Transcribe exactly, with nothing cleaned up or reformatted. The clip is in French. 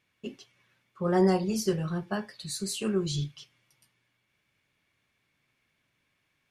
pour l'analyse de leur impact sociologique.